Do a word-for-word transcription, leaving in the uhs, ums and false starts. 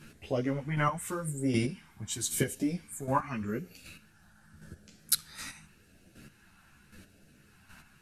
Plug in what we know for V, which is fifty-four hundred.